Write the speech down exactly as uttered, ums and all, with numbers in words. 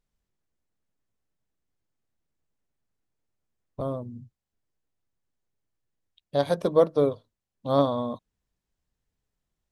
اه، هي حتة برضه. اه اه